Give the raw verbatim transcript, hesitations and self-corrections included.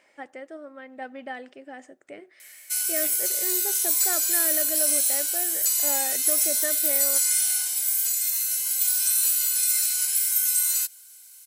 खाते हैं तो हम अंडा भी डाल के खा सकते हैं, या फिर मतलब सबका अपना अलग अलग होता है। पर अ, जो केचप है